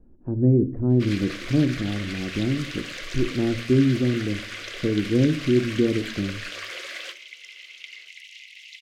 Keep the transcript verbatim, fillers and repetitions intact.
I made a kind of a tent out of my blanket, put my things under so the grandkids get it from.